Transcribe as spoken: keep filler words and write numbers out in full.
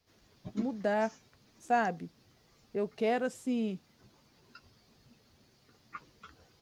mudar, sabe? Eu quero, assim,